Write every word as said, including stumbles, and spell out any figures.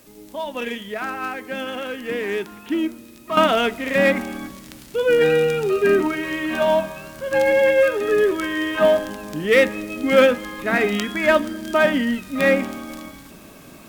Hamerjager je het kippen kreeg. Jetzt muss kein mehr mehr.